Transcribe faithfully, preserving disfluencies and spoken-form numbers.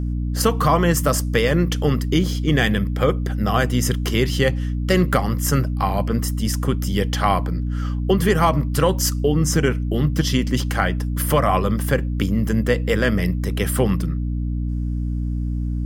So kam es, dass Bernd und ich in einem Pub nahe dieser Kirche den ganzen Abend diskutiert haben. Und wir haben trotz unserer Unterschiedlichkeit vor allem verbindende Elemente gefunden.